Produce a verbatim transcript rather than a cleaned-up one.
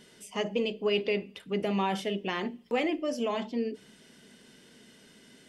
has been equated with the Marshall Plan. When it was launched in